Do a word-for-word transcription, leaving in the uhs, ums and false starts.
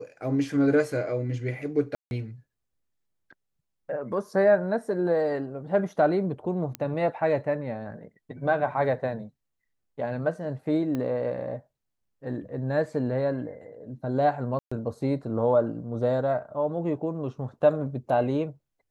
او مش في مدرسة او مش بيحبوا التعليم؟ بص، هي الناس اللي اللي ما بتحبش تعليم بتكون مهتمية بحاجة تانية، يعني في دماغها حاجة تانية. يعني مثلا في ال ال الناس اللي هي ال- الفلاح المصري البسيط اللي هو المزارع، هو ممكن يكون مش مهتم بالتعليم،